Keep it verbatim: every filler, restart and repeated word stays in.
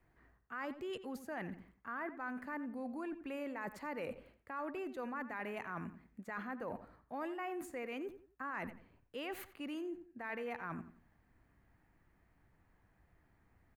IT ᱩᱥᱟᱹᱱ ᱟᱨ ᱵᱟᱝᱠᱷᱟᱱ Google play ᱞᱟᱪᱷᱟ ᱨᱮ ᱠᱟᱹᱣᱰᱤ ᱡᱚᱢᱟ ᱫᱟᱲᱮᱭᱟᱜ ᱟᱢ ᱡᱟᱦᱟᱸ ᱫᱚ ᱚᱱᱞᱟᱭᱤᱱ ᱥᱮᱨᱮᱧ ᱟᱨ ᱮᱯᱷ ᱠᱤᱨᱤᱧ ᱫᱟᱲᱮᱭᱟᱜ ᱟᱢ ᱾